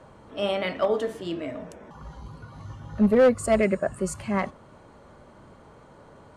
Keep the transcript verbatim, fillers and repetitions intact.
and an older female. I'm very excited about this cat.